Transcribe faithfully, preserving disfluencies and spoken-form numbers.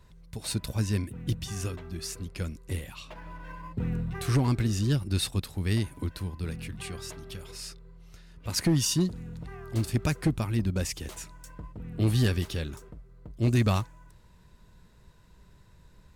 pour ce troisième épisode de Sneak On Air. Toujours un plaisir de se retrouver autour de la culture sneakers. Parce que ici, on ne fait pas que parler de basket. On vit avec elle. On débat.